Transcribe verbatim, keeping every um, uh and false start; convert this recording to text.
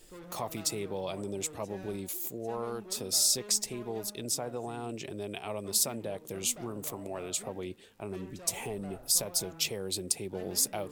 coffee table, and then there's probably four to six tables inside the lounge, and then out on the sun deck there's room for more. There's probably, I don't know, maybe ten sets of chairs and tables out